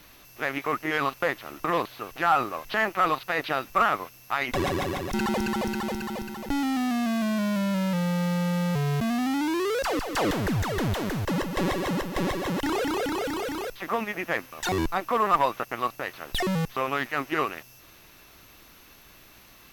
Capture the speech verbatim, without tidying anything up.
Devi colpire lo special. Rosso, giallo, centra lo special. Bravo. Hai... Secondi di tempo. Ancora una volta per lo special. Sono il campione.